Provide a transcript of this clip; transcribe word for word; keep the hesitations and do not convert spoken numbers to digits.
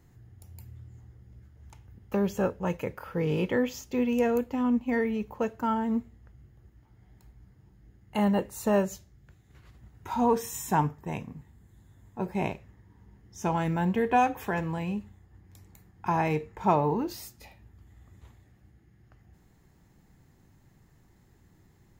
there's a like a creator studio down here you click on, and it says post something. Okay, so I'm under dog friendly. I post.